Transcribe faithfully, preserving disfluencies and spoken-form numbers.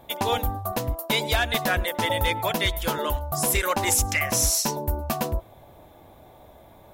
Ikon enyane tane benene kote jolong zero distance.